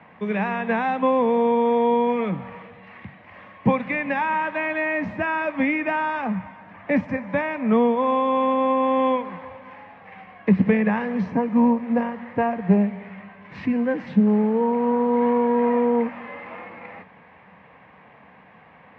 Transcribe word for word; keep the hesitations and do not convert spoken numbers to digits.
Tu gran amor, porque nada en esta vida es eterno. Esperanza alguna tarde sin razón.